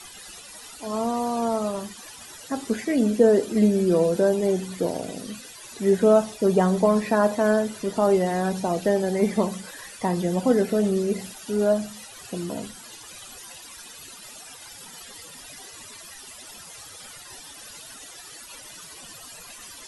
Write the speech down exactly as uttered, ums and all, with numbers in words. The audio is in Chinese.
哦，它不是一个旅游的那种，比如说有阳光、沙滩、葡萄园啊、小镇的那种感觉吗？或者说尼斯什么？